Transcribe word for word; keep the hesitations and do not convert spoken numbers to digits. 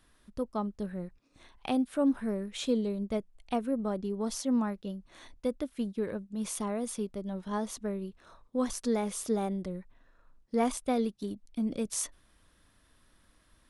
to come to her, and from her she learned that everybody was remarking that the figure of Miss Sarah Seyton of Halsbury was less slender, less delicate in its